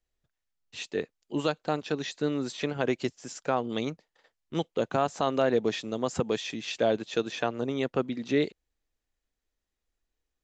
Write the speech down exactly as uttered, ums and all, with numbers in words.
İşte uzaktan çalıştığınız için hareketsiz kalmayın. Mutlaka sandalye başında, masa başı işlerde çalışanların yapabileceği